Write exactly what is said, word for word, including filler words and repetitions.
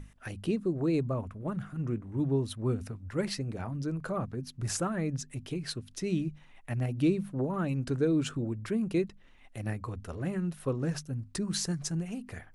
I gave away about one hundred rubles worth of dressing gowns and carpets, besides a case of tea, and I gave wine to those who would drink it, and I got the land for less than two cents an acre.